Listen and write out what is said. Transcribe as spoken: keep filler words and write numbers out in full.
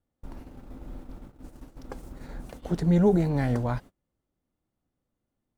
กูจะมีลูกยังไงวะ